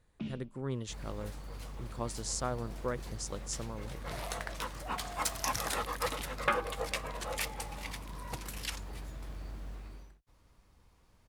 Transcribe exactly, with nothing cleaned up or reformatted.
It had a greenish color and caused a silent brightness like summer light.